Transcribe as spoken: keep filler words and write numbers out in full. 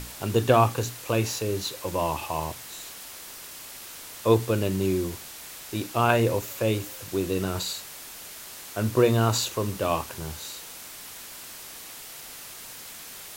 and the darkest places of our hearts. Open anew the eye of faith within us and bring us from darkness.